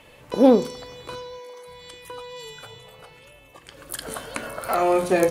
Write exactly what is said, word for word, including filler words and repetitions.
Hmm. I want to say